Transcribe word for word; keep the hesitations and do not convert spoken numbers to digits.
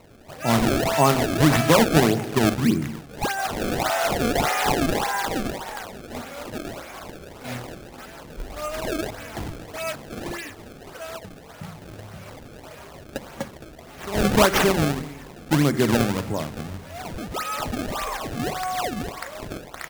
on, on his vocal debut. Inflection, give him a good round of applause.